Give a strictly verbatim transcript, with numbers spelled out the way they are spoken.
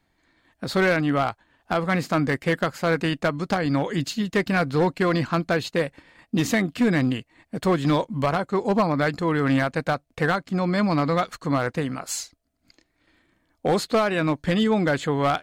それらには、アフガニスタンで計画されていた部隊の一時的な増強に反対して、にせんきゅうねんに当時のバラク・オバマ大統領に宛てた手書きのメモなどが含まれています。オーストラリアのペニー・ウォン外相は